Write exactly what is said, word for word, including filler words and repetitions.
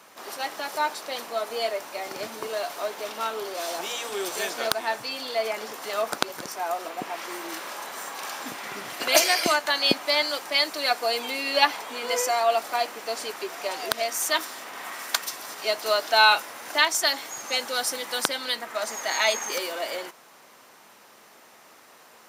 Jos laittaa kaksi pentua vierekkäin, niin eihän niillä ole oikein mallia. Ja niin, juu, juu, jos ne on vähän villejä, niin sitten ne oppii, että saa olla vähän villejä. Meillä tuota, niin pennu, pentuja kun ei myyä, niin ne saa olla kaikki tosi pitkään yhdessä. Ja tuota, tässä pentuassa nyt on semmoinen tapaus, että äiti ei ole en.